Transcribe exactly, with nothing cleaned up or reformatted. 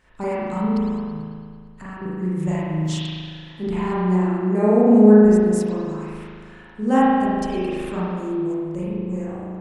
I am undone and revenged, and have now no more business for life. Let them take it from me when they will.